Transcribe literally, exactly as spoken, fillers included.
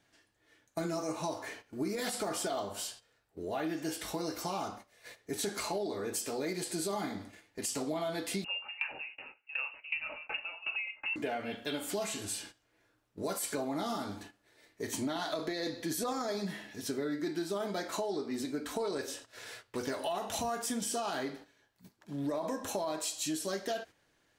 Another hook. We ask ourselves, why did this toilet clog? It's a Kohler. It's the latest design. It's the one on a T down it and it flushes. What's going on? It's not a bad design. It's a very good design by Kohler. These are good toilets. But there are parts inside, rubber parts just like that.